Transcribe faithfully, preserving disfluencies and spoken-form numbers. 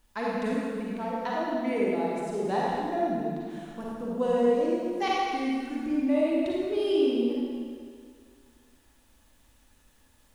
I don't think I ever realised till that moment what the word infected could be made to mean.